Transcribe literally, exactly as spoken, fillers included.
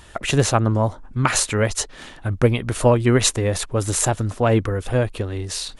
capture this animal, master it, and bring it before Eurystheus was the seventh labour of Hercules.